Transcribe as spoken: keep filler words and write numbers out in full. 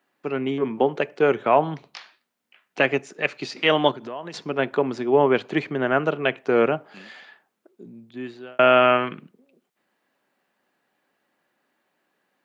voor een nieuwe Bond-acteur gaan, dat het even helemaal gedaan is, maar dan komen ze gewoon weer terug met een andere acteur. Hè. Mm. Dus... Uh,